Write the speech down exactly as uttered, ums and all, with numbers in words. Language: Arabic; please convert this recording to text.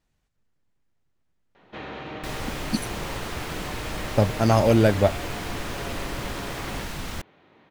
طب انا هقول لك بقى.